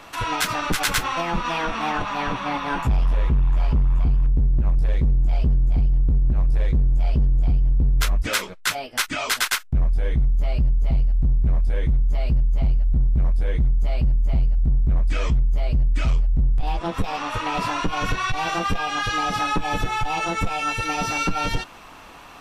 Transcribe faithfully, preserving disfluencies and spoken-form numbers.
Smash some face. Now, now, now, now, now, now, take it. Take it, take it. Don't take it. Take it, take it. Don't take it. Take it, take it. Don't take it. Take it, take it. Don't take it. Take it, take it. Don't take it. Take it, take it. Don't take it. Take it, take it. Don't take it. Take it, take it. Ego take on smash on face. Ego take on smash on face. Ego take on smash on face.